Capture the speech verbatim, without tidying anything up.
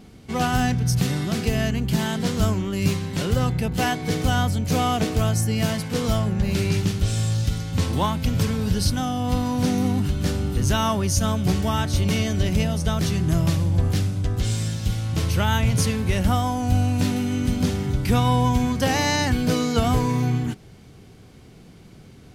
Right, but still I'm getting kinda lonely. I look up at the clouds and trot across the ice below me. Walking through the snow, there's always someone watching in the hills, don't you know? Trying to get home, cold and